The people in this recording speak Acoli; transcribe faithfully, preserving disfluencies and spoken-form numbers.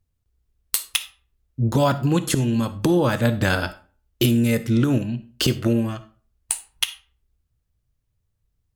Got mucung mabor adada inget lum ki bunga.